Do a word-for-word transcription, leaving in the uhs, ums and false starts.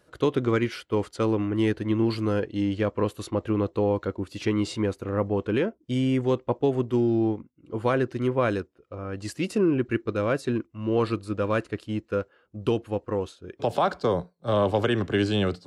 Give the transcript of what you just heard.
Кто-то говорит, что в целом мне это не нужно, и я просто смотрю на то, как вы в течение семестра работали. И вот по поводу валит и не валит, действительно ли преподаватель может задавать какие-то доп. Вопросы? По факту, во время проведения вот